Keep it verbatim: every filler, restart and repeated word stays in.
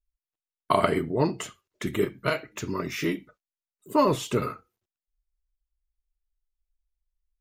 I want to get back to my sheep faster.